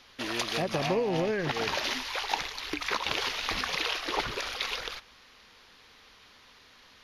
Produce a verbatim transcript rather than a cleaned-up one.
That's a bull there.